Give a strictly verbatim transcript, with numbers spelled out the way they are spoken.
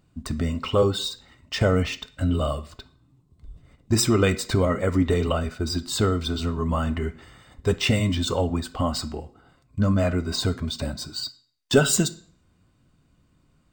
to being close, cherished, and loved. This relates to our everyday life as it serves as a reminder that change is always possible, no matter the circumstances. Just as